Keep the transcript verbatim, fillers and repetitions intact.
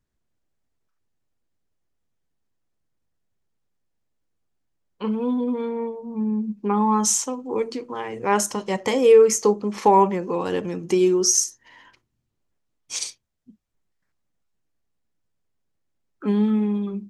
Hum, nossa, bom demais. Nossa, tô- até eu estou com fome agora, meu Deus. Hum.